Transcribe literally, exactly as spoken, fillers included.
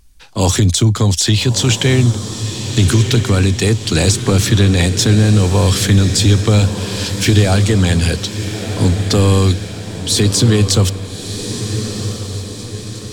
auch in Zukunft sicherzustellen, in guter Qualität, leistbar für den Einzelnen, aber auch finanzierbar für die Allgemeinheit. Und da setzen wir jetzt auf